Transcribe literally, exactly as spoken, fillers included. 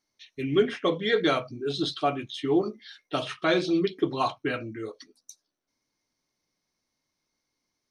In Münchner Biergärten ist es Tradition, dass Speisen mitgebracht werden dürfen.